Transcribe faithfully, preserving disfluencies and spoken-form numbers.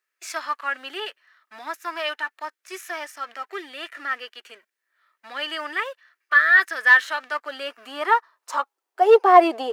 सहकर्मीले मसँग एउटा पच्चिस सय शब्दको लेख मागेकी थिइन्। मैले उनलाई पाँच हजार शब्दको लेख दिएर छक्कै पारिदिएँ।